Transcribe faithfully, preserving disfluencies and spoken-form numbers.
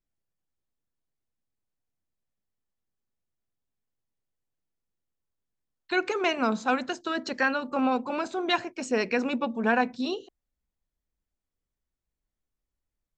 Creo que menos. Ahorita estuve checando como, como es un viaje que se, que es muy popular aquí.